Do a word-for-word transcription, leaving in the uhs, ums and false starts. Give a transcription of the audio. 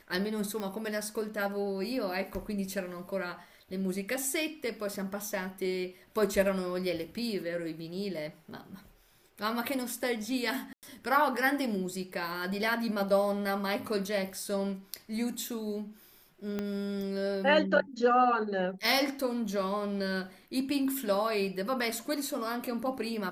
almeno insomma come le ascoltavo io, ecco, quindi c'erano ancora le musicassette, poi siamo passati, poi c'erano gli L P, vero, i vinile, mamma, mamma che nostalgia, però grande musica, al di là di Madonna, Michael Jackson, U due, mm, Elton John. Elton John, i Pink Floyd, vabbè, quelli sono anche un po' prima,